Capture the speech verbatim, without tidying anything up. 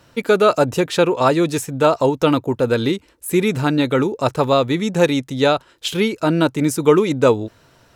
ಅಮೆರಿಕದ ಅಧ್ಯಕ್ಷರು ಆಯೋಜಿಸಿದ್ದ ಔತಣಕೂಟದಲ್ಲಿ ಸಿರಿಧಾನ್ಯಗಳು ಅಥವಾ ವಿವಿಧ ರೀತಿಯ ಶ್ರೀ ಅನ್ನ ತಿನಿಸುಗಳೂ ಇದ್ದವು.